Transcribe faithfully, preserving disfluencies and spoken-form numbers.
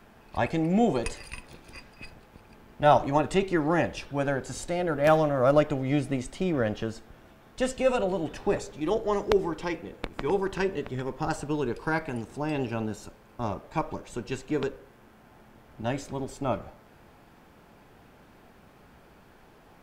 I can move it. Now, you want to take your wrench, whether it's a standard Allen or I like to use these T-wrenches, just give it a little twist. You don't want to over-tighten it. If you over-tighten it, you have a possibility of cracking the flange on this uh, coupler. So just give it a nice little snug.